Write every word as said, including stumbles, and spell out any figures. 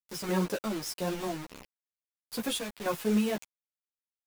som jag inte önskar någon, så försöker jag förmedla